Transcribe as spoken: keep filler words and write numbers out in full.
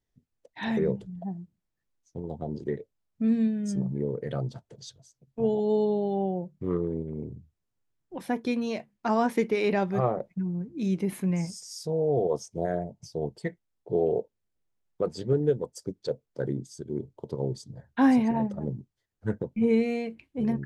食べようとか、はい、そんな感じでつまみを選んじゃったりしますね。おー、うん、お酒に合わせて選ぶっていうのもいいですね。はい、そうですね。そう、結構、まあ、自分でも作っちゃったりすることが多いですね。はいはい。お酒のために。へえ、え、なんか